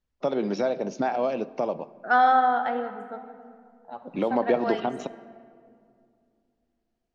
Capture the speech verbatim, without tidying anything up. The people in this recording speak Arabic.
الطالب المثالي كان اسمها اوائل الطلبه، اه ايوه بالظبط. انا كنت اللي هم فاكره بياخدوا كويس. خمسه.